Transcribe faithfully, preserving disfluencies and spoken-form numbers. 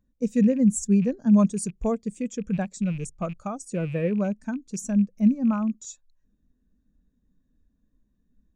If you live in Sweden and want to support the future production of this podcast, you are very welcome to send any amount